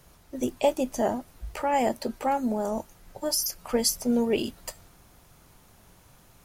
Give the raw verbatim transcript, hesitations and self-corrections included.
The editor prior to Bramwell was Kristen Reed.